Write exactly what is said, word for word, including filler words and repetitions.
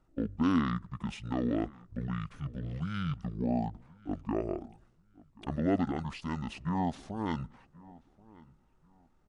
obeyed because Noah believed. He believed the word of God. And beloved, understand this, dear friend,